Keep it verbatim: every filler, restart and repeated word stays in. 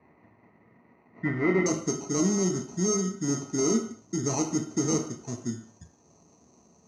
gehörte das beklemmende Gefühl des Grills überhaupt nicht zu Hause passen.